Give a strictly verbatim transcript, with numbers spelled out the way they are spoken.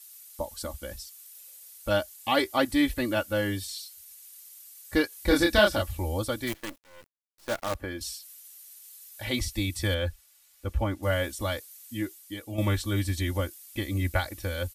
box office. But I, I do think that those... Because it does have flaws. I do think the setup is hasty to the point where it's like you it almost loses you, but getting you back to